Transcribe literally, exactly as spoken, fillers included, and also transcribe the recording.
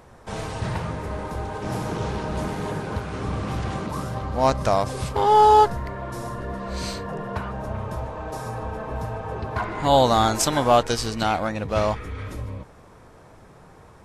What the fuck? Hold on, something about this is not ringing a bell.